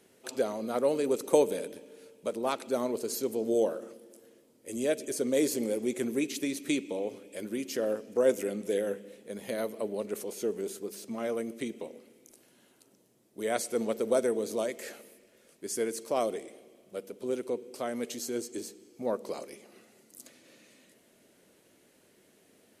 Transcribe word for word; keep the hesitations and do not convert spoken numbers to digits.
Lockdown, not only with COVID, but lockdown with a civil war. And yet it's amazing that we can reach these people and reach our brethren there and have a wonderful service with smiling people. We asked them what the weather was like. They said it's cloudy, but the political climate, she says, is more cloudy.